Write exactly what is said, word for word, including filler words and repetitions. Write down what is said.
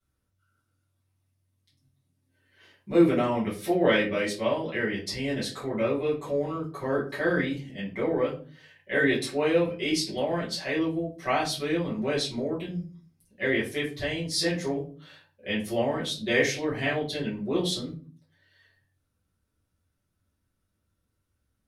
Moving on to four A baseball, Area ten is Cordova, Corner, Cur- Curry, and Dora. Area twelve, East Lawrence, Haleyville, Priceville, and West Morgan. Area fifteen, Central and Florence, Deshler, Hamilton, and Wilson.